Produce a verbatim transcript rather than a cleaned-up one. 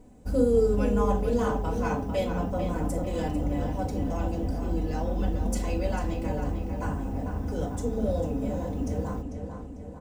คือมันนอนไม่หลับอะค่ะเป็นมาประมาณจะเดือนหนึ่งแล้วพอถึงตอนกลางคืนแล้วมันใช้เวลาในการหลับตาเกือบชั่วโมงอย่างเงี้ยถึงจะหลับ